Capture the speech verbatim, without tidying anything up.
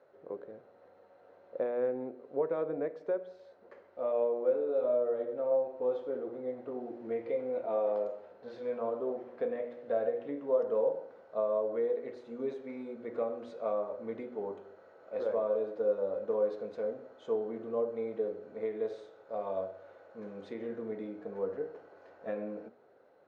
Okay. And what are the next steps? Uh, well, uh, right now, first we're looking into making uh, this Linado connect directly to our door, uh, where its U S B becomes a MIDI port as right. far as the door is concerned. So we do not need a headless uh, um, serial to MIDI converter. And